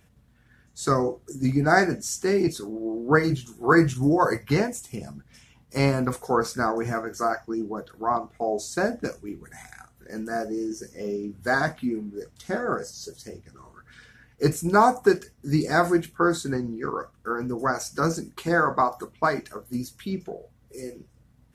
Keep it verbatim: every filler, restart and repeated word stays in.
So the United States waged, waged war against him. And, of course, now we have exactly what Ron Paul said that we would have, and that is a vacuum that terrorists have taken over. It's not that the average person in Europe or in the West doesn't care about the plight of these people in